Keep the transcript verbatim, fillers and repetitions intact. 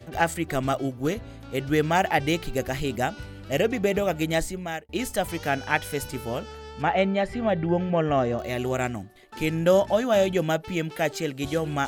Afrika ma Ugwe e dwe mar adek higa ka higa. Nairobi bedo ga gi nyasi mar East African Art Festival ma en nyasi maduong' moloyo e alworano, kendo oywayo joma piem kaachiel gi joma